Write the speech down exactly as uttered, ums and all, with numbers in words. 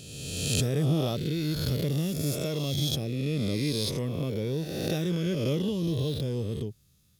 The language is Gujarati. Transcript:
જ્યારે હું રાત્રે એક ખતરનાક વિસ્તારમાંથી ચાલીને નવી રેસ્ટોરન્ટમાં ગયો ત્યારે મને ડરનો અનુભવ થયો હતો.